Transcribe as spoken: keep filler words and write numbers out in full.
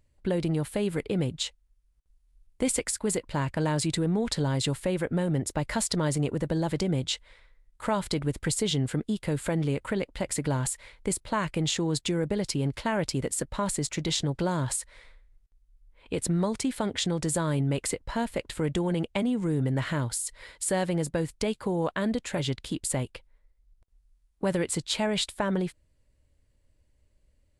uploading your favorite image. This exquisite plaque allows you to immortalize your favorite moments by customizing it with a beloved image. Crafted with precision from eco-friendly acrylic plexiglass, this plaque ensures durability and clarity that surpasses traditional glass. Its multifunctional design makes it perfect for adorning any room in the house, serving as both decor and a treasured keepsake. Whether it's a cherished family